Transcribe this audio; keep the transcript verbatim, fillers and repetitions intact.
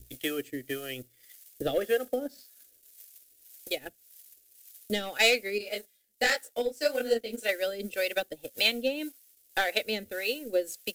you do what you're doing has always been a plus. Yeah. No, I agree. And that's also one of the things that I really enjoyed about the Hitman game, or Hitman three, was